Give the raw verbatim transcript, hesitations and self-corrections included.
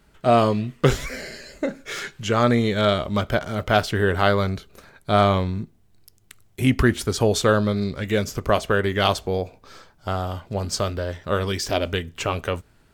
Um, but Johnny, uh, my pa- our pastor here at Highland, um, he preached this whole sermon against the prosperity gospel uh, one Sunday, or at least had a big chunk of